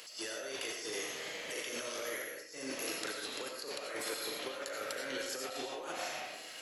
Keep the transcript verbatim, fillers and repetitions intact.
ya de que, se, de que nos regresen el presupuesto para infraestructura carretera en el estado de Chihuahua.